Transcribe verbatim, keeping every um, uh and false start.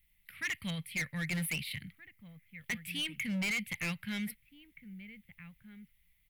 Critical to your organization. Critical to your organization. A team committed to outcomes. A team committed to outcomes